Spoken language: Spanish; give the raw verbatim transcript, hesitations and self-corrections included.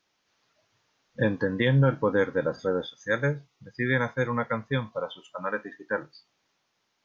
Entendiendo el poder de las redes sociales, deciden hacer una canción para sus canales digitales.